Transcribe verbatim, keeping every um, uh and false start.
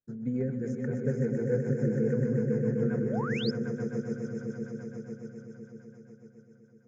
Sus vías de escape secretas decidieron proteger la posición.